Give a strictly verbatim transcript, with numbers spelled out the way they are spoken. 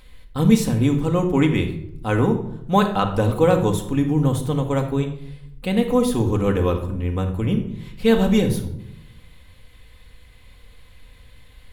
আমি চাৰিওফালৰ পৰিৱেশ আৰু মই আপডাল কৰা গছপুলিবোৰ নষ্ট নকৰাকৈ কেনেকৈ চৌহদৰ দেৱালখন নিৰ্মাণ কৰিম সেয়া ভাবি আছোঁ।